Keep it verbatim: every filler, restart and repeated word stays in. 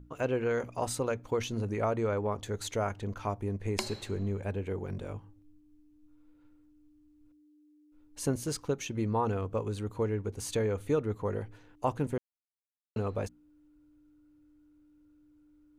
Editor, I'll select portions of the audio I want to extract and copy and paste it to a new editor window. Since this clip should be mono but was recorded with the stereo field recorder, I'll convert mono by